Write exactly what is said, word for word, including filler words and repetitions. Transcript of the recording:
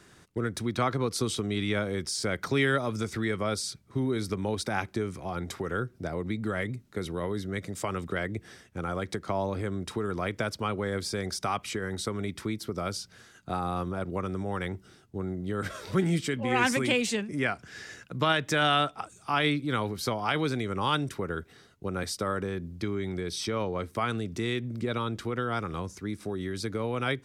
When we talk about social media, it's uh, clear of the three of us who is the most active on Twitter. That would be Greg, because we're always making fun of Greg, and I like to call him Twitter Lite. That's my way of saying stop sharing so many tweets with us um, at one in the morning when you're when you should be or on asleep. Vacation. Yeah, but uh, I, you know, so I wasn't even on Twitter when I started doing this show. I finally did get on Twitter, I don't know, three, four years ago, and I